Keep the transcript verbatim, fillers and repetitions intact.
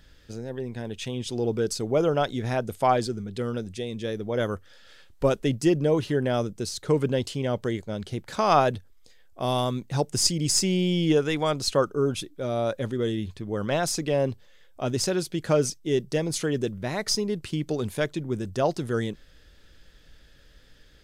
And everything kind of changed a little bit. So whether or not you've had the Pfizer, the Moderna, the J and J, the whatever, but they did note here now that this COVID nineteen outbreak on Cape Cod um, helped the C D C. Uh, they wanted to start urge uh, everybody to wear masks again. Uh, they said it's because it demonstrated that vaccinated people infected with the Delta variant